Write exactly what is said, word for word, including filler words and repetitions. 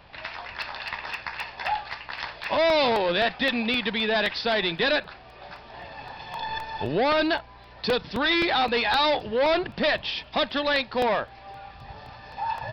Oh, that didn't need to be that exciting, did it? One to three on the out one pitch. Hunter Lane Corps.